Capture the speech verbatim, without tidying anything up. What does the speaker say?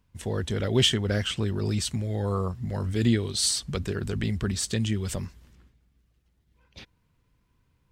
forward to it. I wish they would actually release more more videos, but they're they're being pretty stingy with them.